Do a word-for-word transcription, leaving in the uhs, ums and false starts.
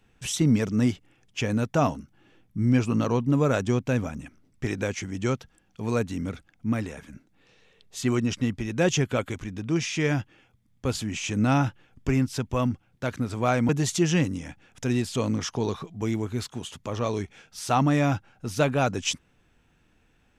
Всемирный Чайнатаун Международного радио Тайваня. Передачу ведет Владимир Малявин. Сегодняшняя передача, как и предыдущая, посвящена принципам так называемого достижения в традиционных школах боевых искусств. Пожалуй, самая загадочная